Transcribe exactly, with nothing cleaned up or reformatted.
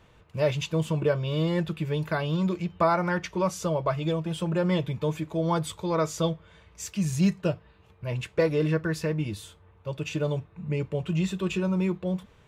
Né? A gente tem um sombreamento que vem caindo e para na articulação. A barriga não tem sombreamento, então ficou uma descoloração esquisita. Né? A gente pega ele e já percebe isso. Então estou tirando meio ponto disso e estou tirando meio ponto